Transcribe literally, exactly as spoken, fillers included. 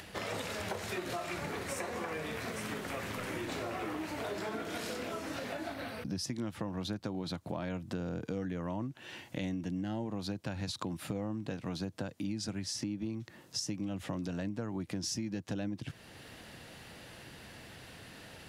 The signal from Rosetta was acquired uh, earlier on, and now Rosetta has confirmed that Rosetta is receiving signal from the lander. We can see the telemetry.